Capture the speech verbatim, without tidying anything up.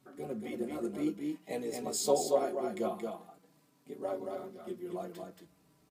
going to beat another beat, and is my soul right with God? Get right with God. Give your life to